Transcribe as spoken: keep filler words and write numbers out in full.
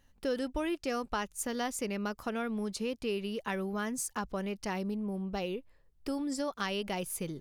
তদুপৰি তেওঁ পাঠশালা চিনেমাখনৰ মুঝে তেৰী আৰু ওৱান্স আপন এ টাইম ইন মুম্বাইৰ তুম জো আয়ে গাইছিল।